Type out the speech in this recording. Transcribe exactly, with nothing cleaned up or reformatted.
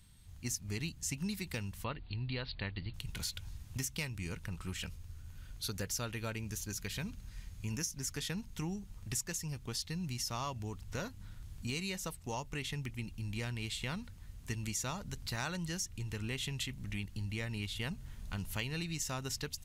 is very significant for India's strategic interest. This can be your conclusion. So that's all regarding this discussion. In this discussion, through discussing a question, we saw about the areas of cooperation between India and ASEAN. Then we saw the challenges in the relationship between India and ASEAN. And finally, we saw the steps